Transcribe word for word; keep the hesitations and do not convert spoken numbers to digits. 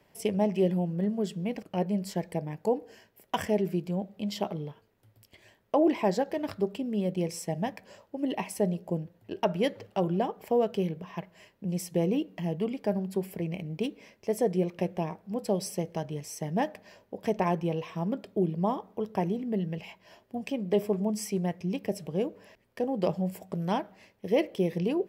الاستعمال ديالهم من المجمد غادي نشاركها معكم في اخر الفيديو ان شاء الله. اول حاجه كناخذوا كميه ديال السمك، ومن الاحسن يكون الابيض او لا فواكه البحر. بالنسبه لي هادو اللي كانوا متوفرين عندي ثلاثه ديال القطع متوسطه ديال السمك، وقطعه ديال الحامض والماء والقليل من الملح. ممكن تضيفوا المنسمات اللي كتبغيو. كنوضعهم فوق النار غير كيغليو